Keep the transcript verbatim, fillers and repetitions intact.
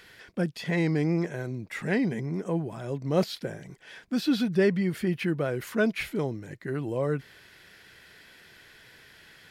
by taming and training a wild Mustang. This is a debut feature by French filmmaker Lord